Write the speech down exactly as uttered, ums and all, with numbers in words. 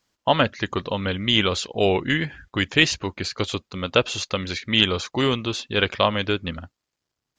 Ametlikult on meil Milos O Ü, kuid Facebookis kasutame täpsustamiseks Milos kujundus- ja reklaamitööd nime.